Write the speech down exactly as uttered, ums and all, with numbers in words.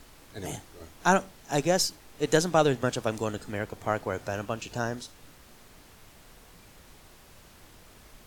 Anyway, I don't. I guess it doesn't bother me much if I'm going to Comerica Park, where I've been a bunch of times.